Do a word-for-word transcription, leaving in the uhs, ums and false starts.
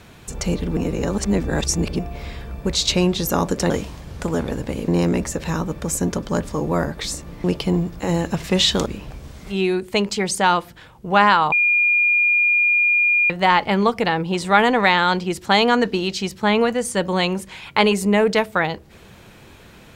which changes all the time deliver the baby. Dynamics of how the placental blood flow works. We can uh, officially. You think to yourself, wow, that, and look at him, he's running around, he's playing on the beach, he's playing with his siblings, and he's no different.